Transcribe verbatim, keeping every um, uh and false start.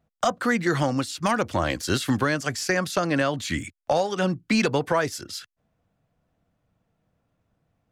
Upgrade your home with smart appliances from brands like Samsung and L G, all at unbeatable prices.